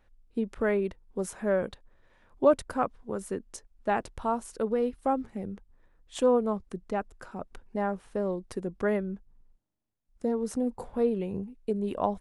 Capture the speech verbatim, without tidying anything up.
he prayed was heard. What cup was it that passed away from him? Sure not the death cup now filled to the brim. There was no quailing in the off